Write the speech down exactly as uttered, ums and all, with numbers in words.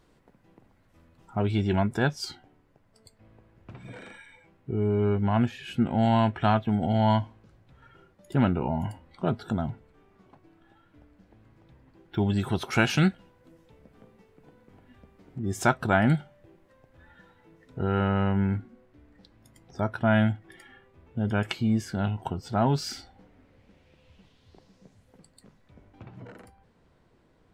Habe ich hier Diamant jetzt? Äh, magnetischen Ohr, Platinum-Ohr, Diamant-Ohr. Gut, genau. Tu muss ich kurz crashen. In die Sack rein. Ähm, Sack rein. Da Keys, ja, kurz raus.